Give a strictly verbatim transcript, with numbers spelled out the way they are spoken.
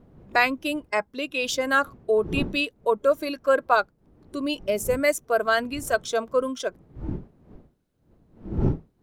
Banking ऍप्लिकेशनाक OTP autofill करपाक तुमी SMS परवानगी सक्षम करूंक शकतात.